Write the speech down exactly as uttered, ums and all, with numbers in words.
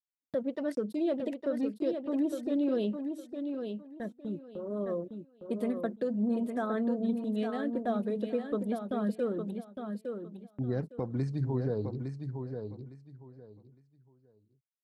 तभी तो मैं सोच रही हूँ अभी तक कभी क्यों पुलिस क्यों नहीं हुई पुलिस क्यों नहीं हुई सच्ची तो इतने पट्टू इंसान लिखेंगे ना किताबें तो फिर पब्लिश कहाँ से होगी पब्लिश कहाँ से होगी यार पब्लिश भी हो जाएगी पब्लिश भी हो जाएगी पब्लिश भी हो जाएगी